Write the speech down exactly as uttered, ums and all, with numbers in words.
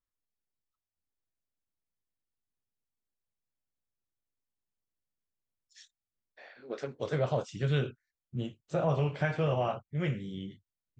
我特我特别好奇，就是你在澳洲开车的话，因为你